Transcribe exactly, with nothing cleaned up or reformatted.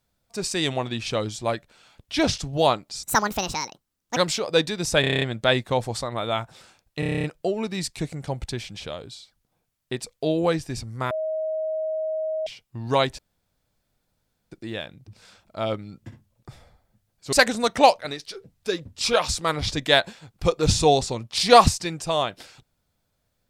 to see in one of these shows, like, just once, someone finish early. Like, I'm sure they do the same in Bake Off or something like that. In all of these cooking competition shows, it's always this man right at the end. Um, so seconds on the clock, and it's just, they just managed to get put the sauce on just in time.